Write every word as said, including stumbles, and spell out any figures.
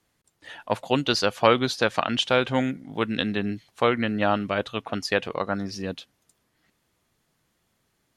Aufgrund des Erfolges der Veranstaltung wurden in den folgenden Jahren weitere Konzerte organisiert.